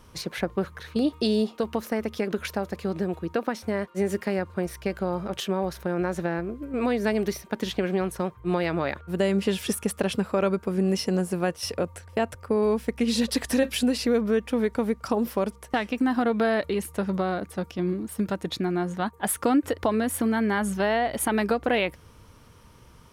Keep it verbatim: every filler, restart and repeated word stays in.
się przepływ krwi i to powstaje taki jakby kształt takiego dymku. I to właśnie z języka japońskiego otrzymało swoją nazwę, moim zdaniem dość sympatycznie brzmiącą moja moja. Wydaje mi się, że wszystkie straszne choroby powinny się nazywać od kwiatków, jakieś rzeczy, które przynosiłyby człowiekowi komfort. Tak, jak na chorobę jest to chyba całkiem sympatyczna nazwa. A skąd pomysł na nazwę samego projektu?